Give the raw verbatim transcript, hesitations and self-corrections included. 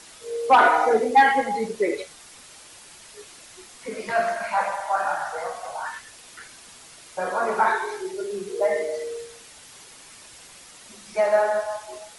Right, so we're now going to do the bridge. Because it does help quite nicely off the back. So on your back, you will use the bend together.